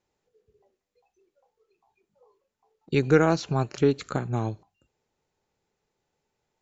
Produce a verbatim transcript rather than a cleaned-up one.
игра смотреть канал